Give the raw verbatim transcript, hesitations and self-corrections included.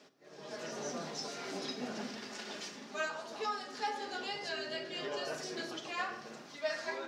Voilà, en tout cas, on est très honorés d'accueillir Justin Mazuka, qui va être